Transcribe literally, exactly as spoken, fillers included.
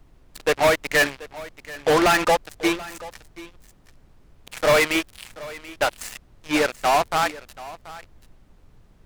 dem heutigen Online-Gottesdienst. Ich freue mich, dass ihr da seid.